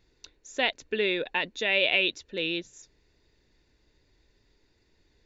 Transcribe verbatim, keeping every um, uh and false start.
Set blue at J eight, please.